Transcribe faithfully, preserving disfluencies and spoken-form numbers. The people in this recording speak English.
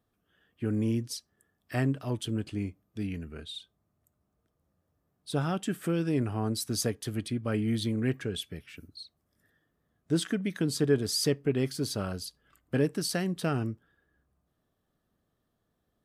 your needs, and ultimately the universe. So how to further enhance this activity by using retrospections? This could be considered a separate exercise, but at the same time,